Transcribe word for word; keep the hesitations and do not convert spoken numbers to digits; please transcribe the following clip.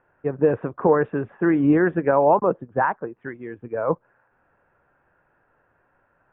of this, of course, is three years ago, almost exactly three years ago.